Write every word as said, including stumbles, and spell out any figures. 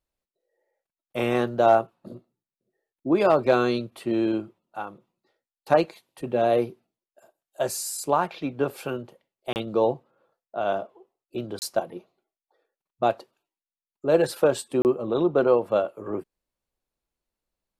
And uh, we are going to um, take today a slightly different angle uh, in the study. But let us first do a little bit of a review